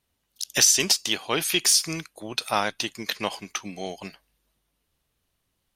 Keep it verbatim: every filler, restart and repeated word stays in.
Es sind die häufigsten gutartigen Knochentumoren.